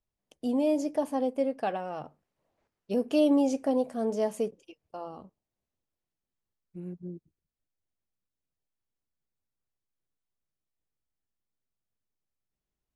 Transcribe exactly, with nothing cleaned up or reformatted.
イメージ化されてるから、余計身近に感じやすいっていうか、うん、